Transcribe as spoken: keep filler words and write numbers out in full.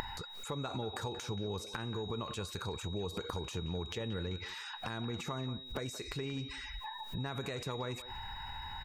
from that more culture wars angle, but not just the culture wars, but culture more generally. And we try and basically navigate our way through